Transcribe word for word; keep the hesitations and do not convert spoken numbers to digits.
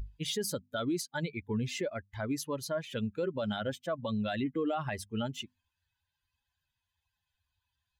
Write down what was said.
एकोणीसशे सत्तावीस आनी एकोणीसशे अठ्ठावीस वर्सा शंकर बनारसच्या बंगाली टोला हायस्कुलांत शिकलो.